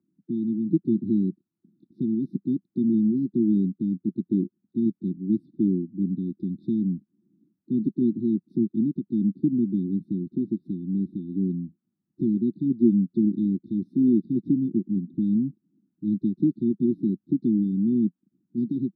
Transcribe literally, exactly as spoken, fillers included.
แต่ในวันที่เกิดเหตุสารวัตรสกอตกำลังลาดตระเวนตามปกติใกล้กับเวสต์ฟิลด์บันไดจังชั่นก่อนจะเกิดเหตุโศกนาฏกรรมขึ้นในบ่ายวันเสาร์ที่สิบสามเมษายนเธอได้เข้ายิงโจเอล เคซี่เข้าที่หน้าอกหนึ่งครั้งหลังจากที่เขาปฏิเสธที่จะวางมีดหลังจากเหตุ